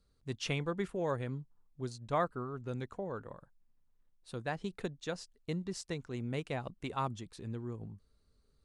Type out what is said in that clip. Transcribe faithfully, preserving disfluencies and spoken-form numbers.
The chamber before him was darker than the corridor, so that he could just indistinctly make out the objects in the room.